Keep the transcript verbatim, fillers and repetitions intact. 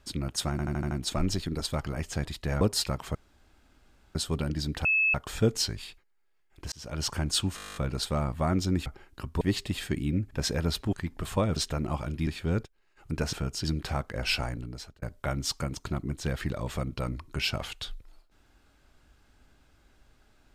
neunzehnhundertzweiundzwanzig und das war gleichzeitig der Geburtstag von. Es wurde an diesem Tag vierzig. Das ist alles kein Zufall. Das war wahnsinnig wichtig für ihn, dass er das Buch kriegt, bevor er es dann auch an die wird und das vierzig diesem Tag erscheint. Und das hat er ganz, ganz knapp mit sehr viel Aufwand dann geschafft.